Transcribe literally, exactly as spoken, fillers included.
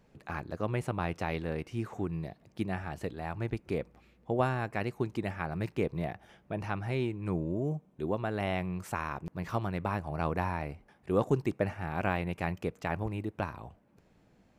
อัดแล้วก็ไม่สบายใจเลยที่คุณเนี่ยกินอาหารเสร็จแล้วไม่ไปเก็บเพราะว่าการที่คุณกินอาหารแล้วไม่เก็บเนี่ยมันทำให้หนูหรือว่าแมลงสาบมันเข้ามาในบ้านของเราได้หรือว่าคุณติดปัญหาอะไรในการเก็บจานพวกนี้หรือเปล่า